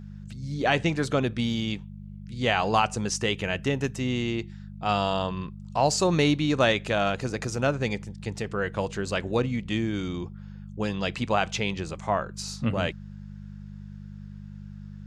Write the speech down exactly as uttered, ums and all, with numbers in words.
I think there's going to be, yeah, lots of mistaken identity. Um, also, maybe like, because uh, because another thing in contemporary culture is like, what do you do when like people have changes of hearts? Mm-hmm. Like,